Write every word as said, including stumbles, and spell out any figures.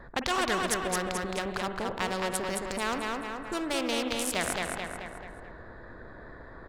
A daughter was born to the young couple at Elizabethtown, whom they named Sarah.